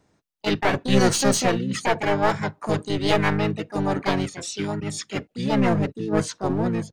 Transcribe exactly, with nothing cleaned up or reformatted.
El Partido Socialista trabaja cotidianamente con organizaciones que tienen objetivos comunes